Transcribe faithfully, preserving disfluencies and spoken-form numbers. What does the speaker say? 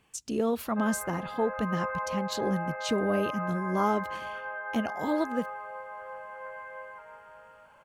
steal from us that hope and that potential and the joy and the love and all of the